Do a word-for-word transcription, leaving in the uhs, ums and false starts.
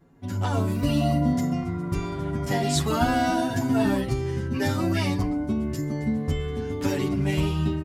All we need, that is what knowing, but it may